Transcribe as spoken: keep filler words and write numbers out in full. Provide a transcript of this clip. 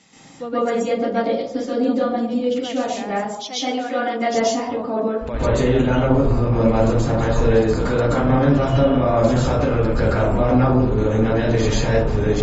با وضعیت بد اقتصادی دامنگیری کشور شده است. شریف راننده در شهر کابل بچه لانه بود مردم سمت خود را کار نمی‌رفتم و به خاطر کار نبود. اینا میاد شاید